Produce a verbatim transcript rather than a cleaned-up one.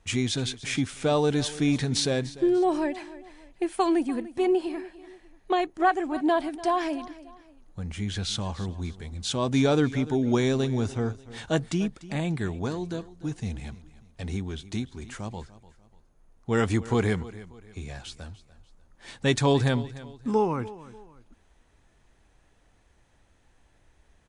Jesus, she fell at his feet and said, Lord, if only you had been here, my brother would not have died. When Jesus saw her weeping and saw the other people wailing with her, a deep anger welled up within him, and he was deeply troubled. Where have you put him? He asked them. They told him, Lord,